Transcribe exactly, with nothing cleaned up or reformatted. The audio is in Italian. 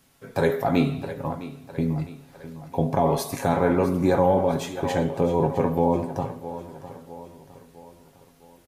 tre famiglie, no? Quindi compravo sti carrelloni di roba a cinquecento euro per volta.